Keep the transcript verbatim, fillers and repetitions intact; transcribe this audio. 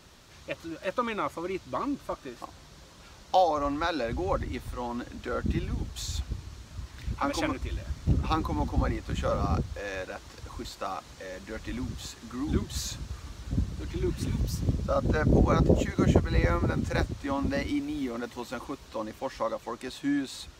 Ett, ett av mina favoritband faktiskt. Ja. Aron Mellergård ifrån Dirty Loops. Han kommer, till det. han kommer att komma dit och köra eh, rätt schyssta eh, Dirty Loops grooves. Dirty Loops Loops. Så att eh, på vårt tjugoårsjubileum den trettionde i nionde tjugohundrasjutton i Forshaga Folkets hus